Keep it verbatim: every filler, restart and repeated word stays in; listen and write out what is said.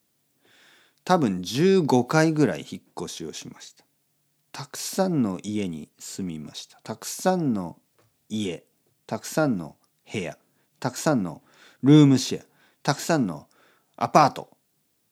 多分じゅうごかいぐらい引っ越しをしました。たくさんの家に住みました。たくさんの家、たくさんの部屋、たくさんのルームシェア、たくさんのアパート